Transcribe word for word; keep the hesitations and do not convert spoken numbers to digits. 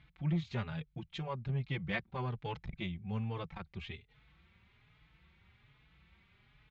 Police জানায়, উচ্চ মাধ্যমিকে ব্যাক পাওয়ার পর থেকেই মনমরা থাকত সে।